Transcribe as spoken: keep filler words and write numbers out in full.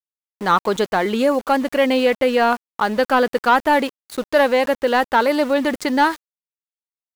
நான் கொஞ்சம் தள்ளியே உட்காந்துக்கிறேனே ஏட்டையா, அந்த காலத்து காத்தாடி, சுத்துற வேகத்துல தலையில விழுந்துடுச்சுன்னா?